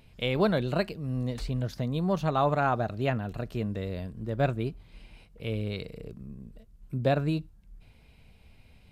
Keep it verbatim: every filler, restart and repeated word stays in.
Eh, bueno, el Requiem, si nos ceñimos a la obra verdiana, el Requiem de, de Verdi, eh, Verdi